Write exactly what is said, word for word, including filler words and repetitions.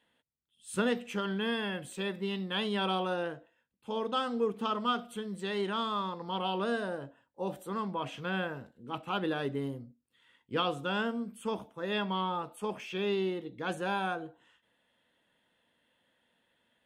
Sınık könlüm sevdiğinden yaralı, tordan kurtarmak için ceyran maralı, ovçunun başını qata biləydim. Yazdım çox poema, çox şeir, qəzəl.